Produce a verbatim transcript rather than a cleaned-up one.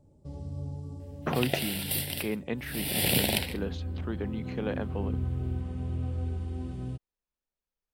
Proteins gain entry into the nucleus through the nuclear envelope.